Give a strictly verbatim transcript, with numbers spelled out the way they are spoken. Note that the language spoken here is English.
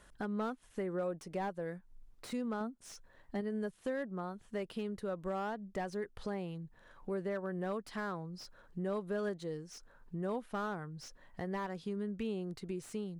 A month they rode together, two months, and in the third month they came to a broad desert plain, where there were no towns, no villages, no farms, and not a human being to be seen.